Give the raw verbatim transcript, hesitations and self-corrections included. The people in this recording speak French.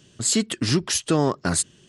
Un site jouxtant un